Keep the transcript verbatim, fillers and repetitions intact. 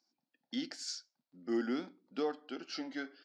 x bölü dörttür. Çünkü